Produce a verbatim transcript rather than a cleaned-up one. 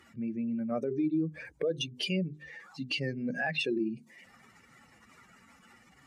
maybe in another video, but you can you can actually